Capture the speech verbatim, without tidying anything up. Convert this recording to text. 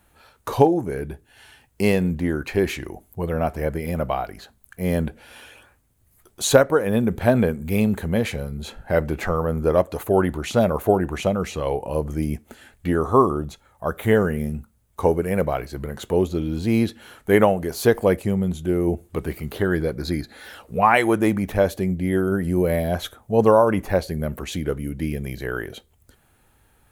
COVID in deer tissue, whether or not they have the antibodies. And separate and independent game commissions have determined that up to forty percent or forty percent or so of the deer herds are carrying COVID antibodies. They've been exposed to the disease. They don't get sick like humans do, but they can carry that disease. Why would they be testing deer, you ask? Well, they're already testing them for C W D in these areas.